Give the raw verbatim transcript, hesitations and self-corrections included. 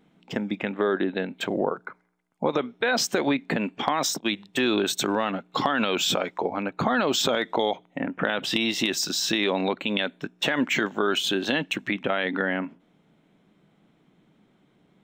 can be converted into work? Well, the best that we can possibly do is to run a Carnot cycle. And the Carnot cycle, and perhaps easiest to see on looking at the temperature versus entropy diagram,